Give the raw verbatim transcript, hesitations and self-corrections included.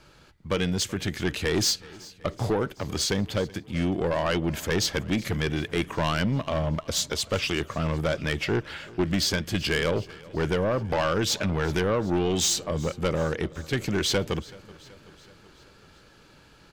But in this particular case, a court of the same type that you or I would face had we committed a crime, um, especially a crime of that nature, would be sent to jail where there are bars and where there are rules uh, that are a particular set that